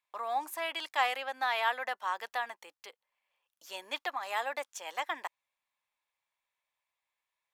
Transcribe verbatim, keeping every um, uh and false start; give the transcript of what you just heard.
Wrong സൈഡിൽ കയറി വന്ന അയാളുടെ ഭാഗത്താണ് തെറ്റ്. എന്നിട്ടും അയാളുടെ ചെല കണ്ട